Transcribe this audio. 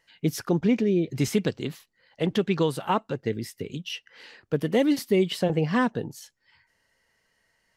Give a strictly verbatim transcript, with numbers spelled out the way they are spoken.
It's completely dissipative. Entropy goes up at every stage, but at every stage something happens.